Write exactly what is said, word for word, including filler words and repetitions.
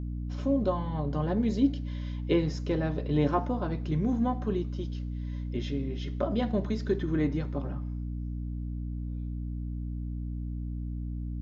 fond dans, dans la musique et ce qu'elle avait, les rapports avec les mouvements politiques. Et j'ai j'ai pas bien compris ce que tu voulais dire par là.